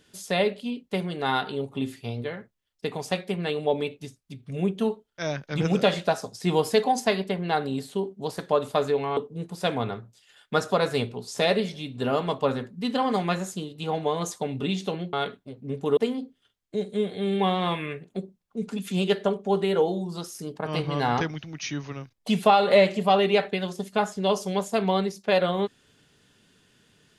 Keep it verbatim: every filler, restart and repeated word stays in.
consegue terminar em um cliffhanger. Você consegue terminar em um momento de, de, muito, é, é de muita agitação. Se você consegue terminar nisso, você pode fazer uma, um por semana. Mas, por exemplo, séries de drama, por exemplo... De drama não, mas assim, de romance, como Bridgerton, um, um por outro, tem um, um, uma, um, um cliffhanger tão poderoso, assim, pra uhum, terminar. Não tem muito motivo, né? Que, vale, é, que valeria a pena você ficar assim, nossa, uma semana esperando